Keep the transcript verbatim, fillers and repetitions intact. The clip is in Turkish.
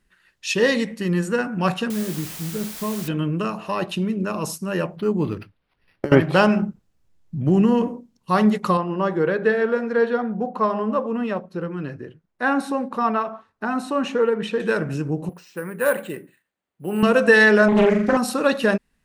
Şeye gittiğinizde mahkemeye gittiğinizde savcının da hakimin de aslında yaptığı budur. Yani Evet. ben bunu hangi kanuna göre değerlendireceğim? Bu kanunda bunun yaptırımı nedir? En son kana, en son şöyle bir şey der bizi hukuk sistemi der ki bunları değerlendirdikten sonra kendi